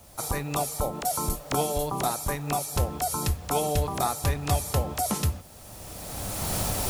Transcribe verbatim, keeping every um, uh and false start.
No po, gózate no po, gózate no po.